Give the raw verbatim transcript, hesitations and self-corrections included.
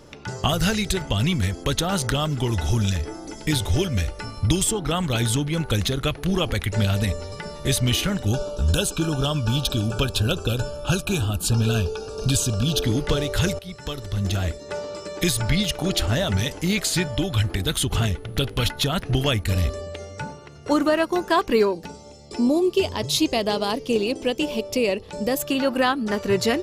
आधा लीटर पानी में पचास ग्राम गुड़ घोल लें। इस घोल में दो सौ ग्राम राइजोबियम कल्चर का पूरा पैकेट मिला दें। इस मिश्रण को दस किलोग्राम बीज के ऊपर छिड़ककर हल्के हाथ से मिलाएं, जिससे बीज के ऊपर एक हल्की परत बन जाए। इस बीज को छाया में एक से दो घंटे तक सुखाएं, तत्पश्चात बुवाई करें। उर्वरकों का प्रयोग। मूंग की अच्छी पैदावार के लिए प्रति हेक्टेयर दस किलोग्राम नत्रजन